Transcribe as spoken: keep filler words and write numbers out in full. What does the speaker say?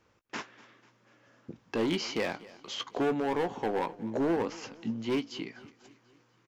Таисия Скоморохова «Голос. Дети».